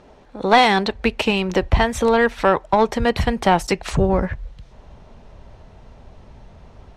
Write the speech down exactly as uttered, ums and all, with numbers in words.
Land became the penciler for Ultimate Fantastic Four.